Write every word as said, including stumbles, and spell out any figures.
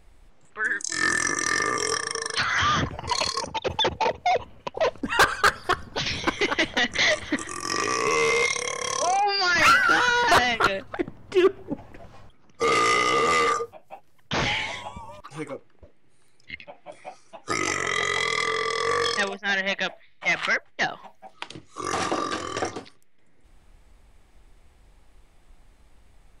Burp. Oh my god! Dude! Hiccup. That was not a hiccup. That burp, no.